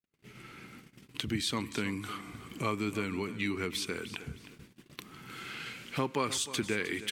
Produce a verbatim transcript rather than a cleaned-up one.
to be something other than what you have said. Help us today